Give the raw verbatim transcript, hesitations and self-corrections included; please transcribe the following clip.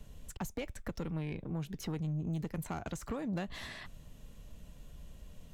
аспект, который мы, может быть, сегодня не до конца раскроем, да,